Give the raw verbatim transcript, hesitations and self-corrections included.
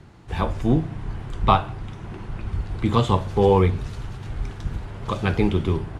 helpful, but because of boring, got nothing to do.